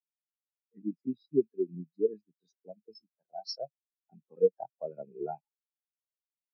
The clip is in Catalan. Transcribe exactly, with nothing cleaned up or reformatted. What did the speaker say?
Edifici entre mitgeres de tres plantes i terrassa amb torreta quadrangular.